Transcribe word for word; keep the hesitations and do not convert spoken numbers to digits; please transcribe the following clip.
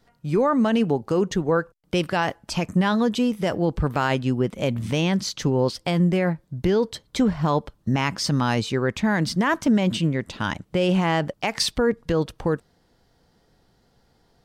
Your money will go to work. They've got technology that will provide you with advanced tools, and they're built to help maximize your returns, not to mention your time. They have expert-built portfolios.